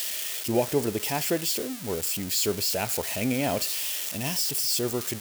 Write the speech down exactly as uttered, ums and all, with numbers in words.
He walked over to the cash register, where a few service staff were hanging out, and asked if the server could